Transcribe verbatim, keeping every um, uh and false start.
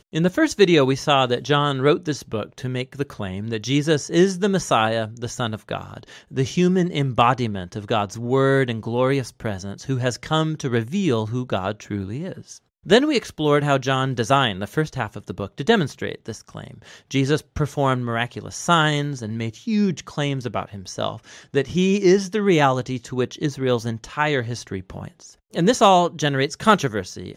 In the first video, we saw that John wrote this book to make the claim that Jesus is the Messiah, the Son of God, the human embodiment of God's word and glorious presence who has come to reveal who God truly is. Then we explored how John designed the first half of the book to demonstrate this claim. Jesus performed miraculous signs and made huge claims about himself, that he is the reality to which Israel's entire history points. And this all generates controversy